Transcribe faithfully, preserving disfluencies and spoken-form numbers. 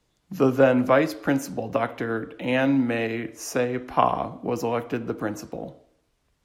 The then vice principal, Doctor Ann May Say Pa, was elected the principal.